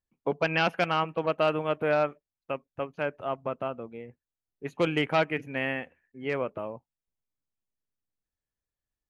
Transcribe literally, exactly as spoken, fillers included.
उपन्यास का नाम तो बता दूंगा तो यार तब तब शायद आप बता दोगे। इसको लिखा किसने है, ये बताओ।